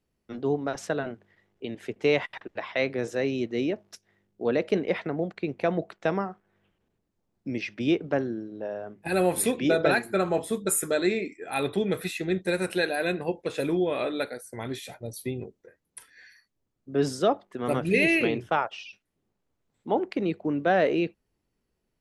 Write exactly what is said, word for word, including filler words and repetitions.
عندهم مثلا انفتاح لحاجة زي ديت، ولكن احنا ممكن كمجتمع مش بيقبل انا مش مبسوط، ب- بالعكس، بيقبل. ده انا مبسوط، بس بلاقيه على طول ما فيش يومين ثلاثه تلاقي الاعلان هوبا شالوه، قال لك بس معلش احنا اسفين وبتاع. بالظبط، ما ما طب فيش، ما ليه؟ ينفعش. ممكن يكون بقى ايه،